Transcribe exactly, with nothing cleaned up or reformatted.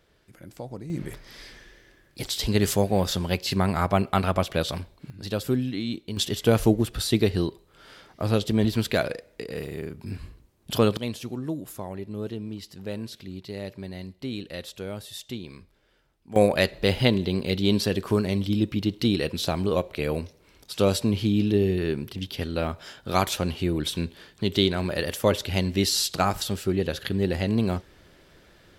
Hvordan foregår det egentlig? Jeg tænker, det foregår som rigtig mange andre arbejdspladser. Mm. Altså, der er selvfølgelig en, et større fokus på sikkerhed. Og så er det, man ligesom skal... Øh, jeg tror, det er rent psykologfagligt. Noget af det mest vanskelige, det er, at man er en del af et større system, hvor at behandling af de indsatte kun er en lille bitte del af den samlede opgave. Så der er sådan hele det, vi kalder retshåndhævelsen. Ideen om, at, at folk skal have en vis straf, som følger deres kriminelle handlinger.